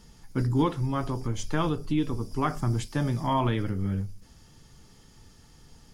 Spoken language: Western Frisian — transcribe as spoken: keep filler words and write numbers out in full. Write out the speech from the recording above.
It guod moat op 'e stelde tiid op it plak fan bestimming ôflevere wurde.